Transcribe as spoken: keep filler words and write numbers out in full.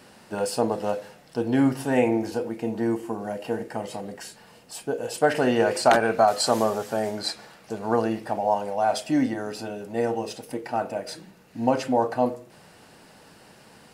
the, some of the, the new things that we can do for uh, keratoconus. I'm ex especially excited about some of the things that have really come along in the last few years that enable us to fit contacts much more com